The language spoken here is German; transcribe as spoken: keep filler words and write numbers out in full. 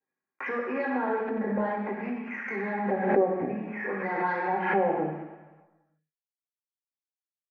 Zur ehemaligen Gemeinde Wietsch gehören das Dorf Wietsch und der Weiler Foren.